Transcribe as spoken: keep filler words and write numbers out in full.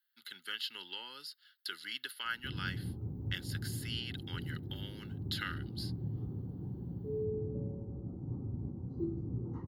conventional laws to redefine your life and succeed on your own terms.